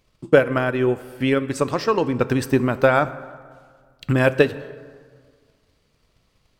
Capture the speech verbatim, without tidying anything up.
Super Mario film viszont hasonló, mint a Twisted Metal, mert egy